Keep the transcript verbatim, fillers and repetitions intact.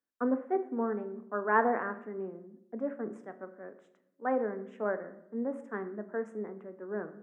On the fifth morning, or rather afternoon, a different step approached, lighter and shorter, and this time the person entered the room.